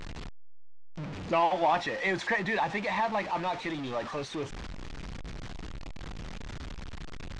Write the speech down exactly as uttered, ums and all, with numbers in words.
Don't watch it. It was crazy, dude. I think it had like, I'm not kidding you, like close to a